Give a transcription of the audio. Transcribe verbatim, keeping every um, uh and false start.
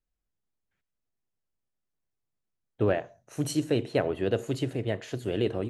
对，夫妻肺片，我觉得夫妻肺片吃嘴里头